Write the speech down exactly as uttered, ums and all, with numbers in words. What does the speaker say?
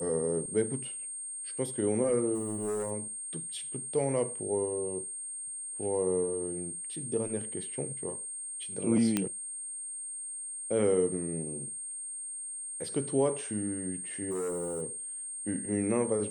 Euh, bah écoute, je pense qu'on a euh, un tout petit peu de temps là pour, euh, pour euh, une petite dernière question, tu vois, petite dernière Oui, situation. oui. Euh, Est-ce que toi, tu, tu euh, une invasion